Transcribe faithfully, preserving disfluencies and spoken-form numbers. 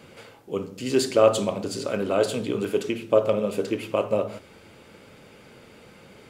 Und dieses klar zu machen, das ist eine Leistung, die unsere Vertriebspartnerinnen und Vertriebspartner